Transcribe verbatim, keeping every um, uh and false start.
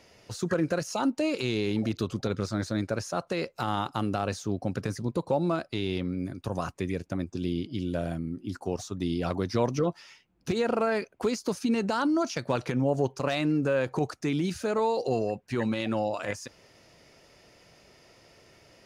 super interessante e invito tutte le persone che sono interessate a andare su competenze punto com e mh, trovate direttamente lì il, um, il corso di Ago e Giorgio. Per questo fine d'anno c'è qualche nuovo trend cocktailifero o più o meno è